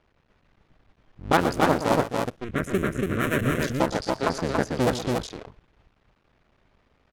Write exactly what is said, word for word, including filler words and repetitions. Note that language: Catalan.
Van estar d'acord i va ser designada en una situació de situació.